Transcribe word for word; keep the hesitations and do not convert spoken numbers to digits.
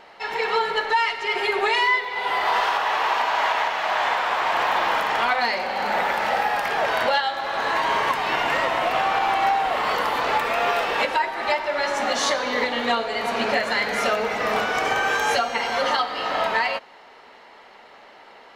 People in the back, did he win? All right. Well, if I forget the rest of the show, you're going to know that it's because I'm so, so happy. You'll help me, right?